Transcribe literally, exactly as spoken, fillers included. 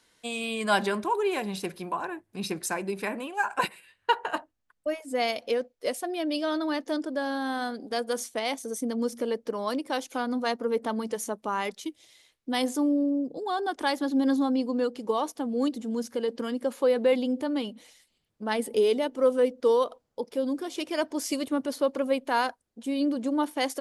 E não adiantou, guria, a gente teve que ir embora. A gente teve que sair do inferninho lá. Pois é, eu, essa minha amiga, ela não é tanto da, da- das festas, assim, da música eletrônica, acho que ela não vai aproveitar muito essa parte, mas um, um ano atrás, mais ou menos, um amigo meu que gosta muito de música eletrônica foi a Berlim também, mas ele aproveitou o que eu nunca achei que era possível de uma pessoa aproveitar de indo de uma festa